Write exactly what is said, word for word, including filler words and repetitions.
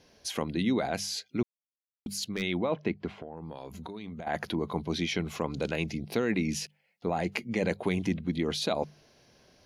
from the U S, looks may well take the form of going back to a composition from the nineteen thirties, like Get Acquainted with Yourself,